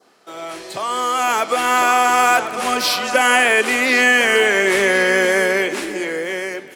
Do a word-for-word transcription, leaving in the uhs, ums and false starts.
تا ابد مشتعلیم